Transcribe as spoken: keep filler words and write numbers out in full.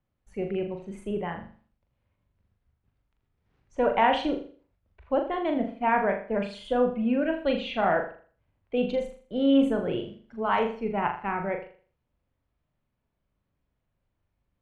So you'll be able to see them. So as you put them in the fabric, they're so beautifully sharp. They just easily glide through that fabric.